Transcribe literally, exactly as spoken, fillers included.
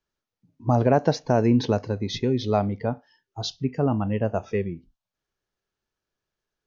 Malgrat estar dins la tradició islàmica, explica la manera de fer vi.